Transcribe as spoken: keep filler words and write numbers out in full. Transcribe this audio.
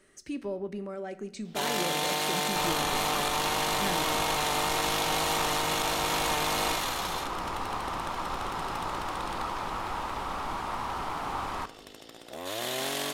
people will be more likely to buy your book than people will.